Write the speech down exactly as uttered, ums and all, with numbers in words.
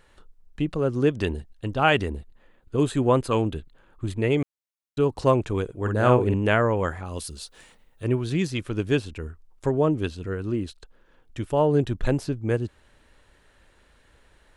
People had lived in it and died in it. Those who once owned it, whose name still clung to it, were now in narrower houses, and it was easy for the visitor, for one visitor at least, to fall into pensive meditation.